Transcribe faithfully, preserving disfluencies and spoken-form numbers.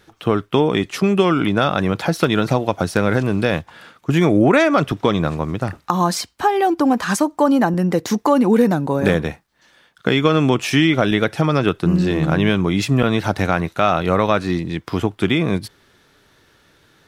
또 이 충돌이나 아니면 탈선 이런 사고가 발생을 했는데 그중에 올해만 두 건이 난 겁니다. 아, 십팔 년 동안 다섯 건이 났는데 두 건이 올해 난 거예요? 네네. 그러니까 이거는 뭐 주의 관리가 태만해졌든지 음. 아니면 뭐 이십 년이 다 돼가니까 여러 가지 이제 부속들이